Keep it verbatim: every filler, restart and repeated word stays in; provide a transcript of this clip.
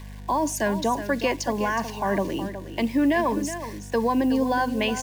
Also, don't forget to laugh heartily. And who knows, the woman you love may